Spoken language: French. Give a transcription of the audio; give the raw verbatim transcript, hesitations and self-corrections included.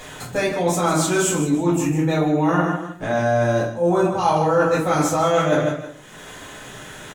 C'est un consensus au niveau du numéro un. Euh, Owen Power, défenseur. Euh,